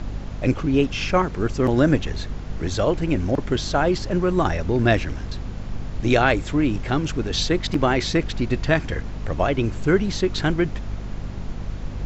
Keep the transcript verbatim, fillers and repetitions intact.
and create sharper thermal images, resulting in more precise and reliable measurements. The i three comes with a sixty by sixty detector, providing thirty-six hundred